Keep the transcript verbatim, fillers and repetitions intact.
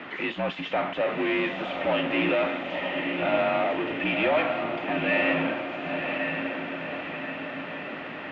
It's nicely stamped up with the supply and dealer, uh, with the P D I, and then